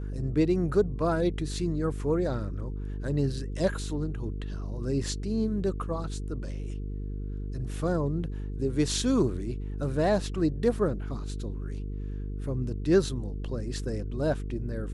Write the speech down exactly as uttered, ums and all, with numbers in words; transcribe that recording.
and bidding good-bye to Signor Floriano and his excellent hotel, they steamed across the bay and found the Vesuvi a vastly different hostelry from the dismal place they had left in their